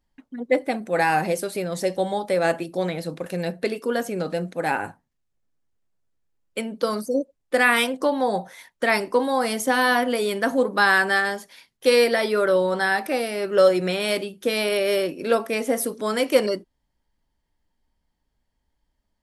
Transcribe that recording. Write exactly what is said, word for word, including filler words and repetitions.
Bastantes temporadas, eso sí, no sé cómo te va a ti con eso, porque no es película, sino temporada. Entonces traen como, traen como esas leyendas urbanas, que La Llorona, que Bloody Mary, que lo que se supone que no.